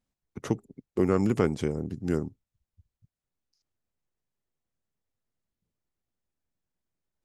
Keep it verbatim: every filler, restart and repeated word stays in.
Bu çok önemli bence yani bilmiyorum.